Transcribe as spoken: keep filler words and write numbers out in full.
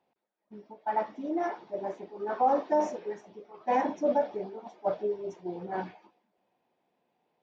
In Coppa Latina per la seconda volta si è classificò terzo battendo lo Sporting Lisbona.